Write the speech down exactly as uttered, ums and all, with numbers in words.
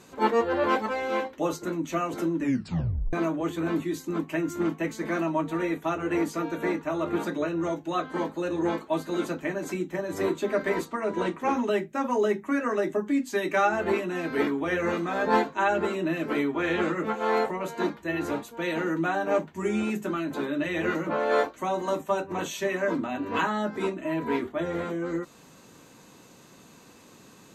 Boston, Charleston, Daytona, Washington, Houston, Kingston, Texarkana, Monterey, Faraday, Santa Fe, Tallapoosa, Glen Rock, Black Rock, Little Rock, Oskaloosa, Tennessee, Tennessee, Chicopee, Spirit Lake, Grand Lake, Devil Lake, Crater Lake, for Pete's sake, I've been everywhere, man, I've been everywhere, crossed the deserts bare, man, I've breathed the mountain air, travel I've had my share, man, I've been everywhere.